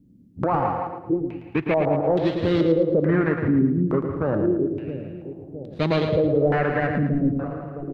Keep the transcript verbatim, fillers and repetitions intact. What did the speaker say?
Why? Because an educated community is fed. Some other places I had a got